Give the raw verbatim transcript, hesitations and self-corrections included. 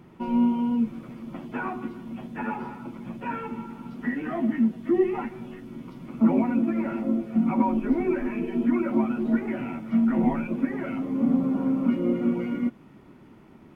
Stop! Stop! Stop! Loving too much! Go on and sing her! Aber Schule and die Schule war das Finger! Go on and sing her!